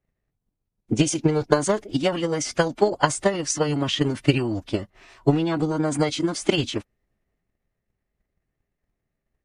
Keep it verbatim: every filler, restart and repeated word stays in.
Десять минут назад я влилась в толпу, оставив свою машину в переулке. У меня была назначена встреча.